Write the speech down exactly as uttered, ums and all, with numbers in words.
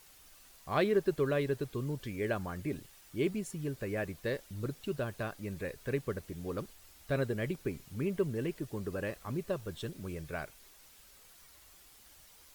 ஆயிரத்து தொள்ளாயிரத்து தொண்ணூற்று ஏழாம் ஆண்டில் ஏபிசிஎல் தயாரித்த மிருத்யுதாட்டா என்ற திரைப்படத்தின் மூலம் தனது நடிப்பை மீண்டும் நிலைக்குக் கொண்டு வர அமிதாப் பச்சன் முயன்றார்.